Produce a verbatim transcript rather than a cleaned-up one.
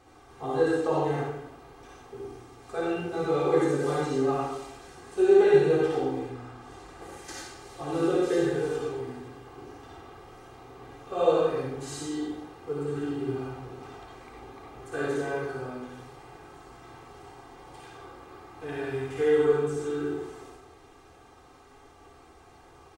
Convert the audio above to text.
好，这是动量，跟那个位置的关系吧，这就变成一个椭圆，好，那就变成一个椭圆，二 m c 分之 p 了，再加一个，呃 k 分之